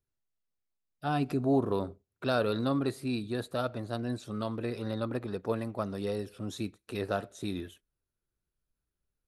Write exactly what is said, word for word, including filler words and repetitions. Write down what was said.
Ay, qué burro. Claro, el nombre sí, yo estaba pensando en su nombre, en el nombre que le ponen cuando ya es un Sith, que es Darth Sidious.